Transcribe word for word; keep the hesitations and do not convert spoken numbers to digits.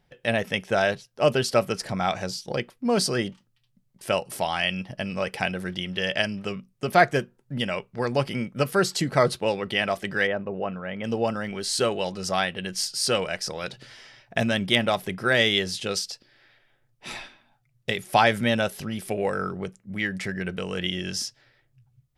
And I think that other stuff that's come out has like mostly felt fine and like kind of redeemed it. And the the fact that, you know, we're looking, the first two card spoil were Gandalf the Grey and the One Ring, and the One Ring was so well designed and it's so excellent. And then Gandalf the Grey is just a five mana three four with weird triggered abilities.